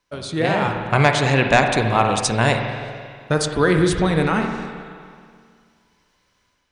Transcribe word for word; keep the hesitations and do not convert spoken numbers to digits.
Yeah. yeah. I'm actually headed back to Amados tonight. That's great. Who's playing tonight?